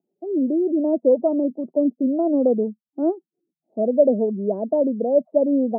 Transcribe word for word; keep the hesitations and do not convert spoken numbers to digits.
ಹೆಂಗೆ ಇಡೀ ದಿನ ಸೋಫಾ ಮೇಲೆ ಕೂತ್ಕೊಂಡು ಸಿನಿಮಾ ನೋಡೋದು? ಹಾಂ, ಹೊರಗಡೆ ಹೋಗಿ ಆಟ ಆಡಿದ್ರೆ ಸರಿ. ಈಗ